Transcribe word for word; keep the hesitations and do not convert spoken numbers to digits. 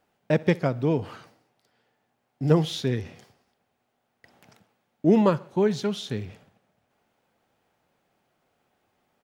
É pecador? Não sei. Uma coisa eu sei.